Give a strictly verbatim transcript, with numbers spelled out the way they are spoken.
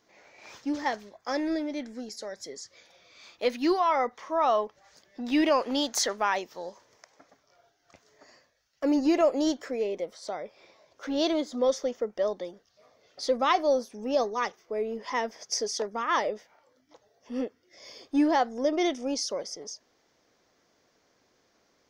You have unlimited resources. If you are a pro, you don't need survival. I mean, you don't need creative, sorry. Creative is mostly for building. Survival is real life, where you have to survive. You have limited resources.